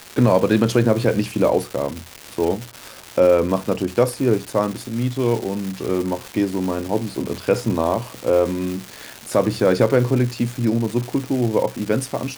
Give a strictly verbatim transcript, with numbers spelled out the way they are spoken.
Genau, aber dementsprechend habe ich halt nicht viele Ausgaben. So. Äh, mache natürlich das hier, ich zahle ein bisschen Miete und äh, mach, gehe so meinen Hobbys und Interessen nach. Ähm, jetzt habe ich ja, ich habe ja ein Kollektiv für Jugend und Subkultur, wo wir auch Events veranstalten.